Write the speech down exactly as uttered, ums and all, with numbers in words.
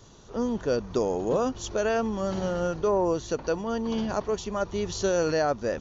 Încă două, sperăm în două săptămâni aproximativ să le avem.